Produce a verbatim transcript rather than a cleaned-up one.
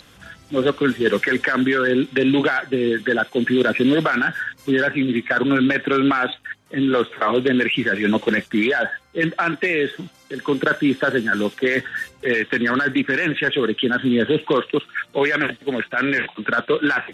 no se consideró que el cambio del, del lugar, de, de la configuración urbana, pudiera significar unos metros más en los trabajos de energización o conectividad. En, ante eso, el contratista señaló que eh, tenía unas diferencias sobre quién asumía esos costos. Obviamente, como están en el contrato, las